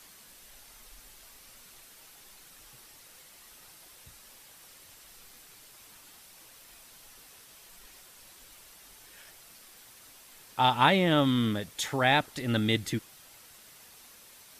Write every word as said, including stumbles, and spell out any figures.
Uh, I am trapped in the mid two.